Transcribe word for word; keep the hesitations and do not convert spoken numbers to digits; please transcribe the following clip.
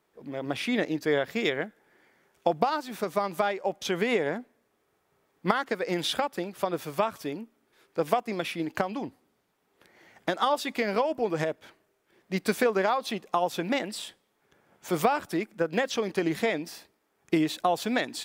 met machine interageren. Op basis waarvan wij observeren, maken we een schatting van de verwachting dat wat die machine kan doen. En als ik een robot heb die te veel eruit ziet als een mens, verwacht ik dat net zo intelligent is als een mens.